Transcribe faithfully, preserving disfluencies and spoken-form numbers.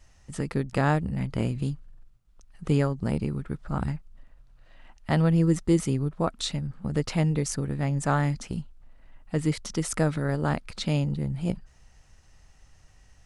"It's a good gardener, Davy," the old lady would reply, and when he was busy would watch him with a tender sort of anxiety, as if to discover a like change in him.